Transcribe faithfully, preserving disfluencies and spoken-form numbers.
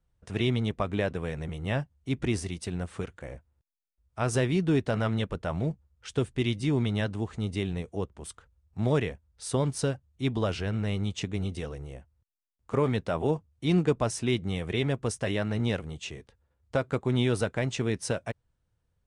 от времени поглядывая на меня и презрительно фыркая. А завидует она мне потому, что впереди у меня двухнедельный отпуск, море, солнце и блаженное ничегонеделание. Кроме того, Инга последнее время постоянно нервничает, так как у нее заканчивается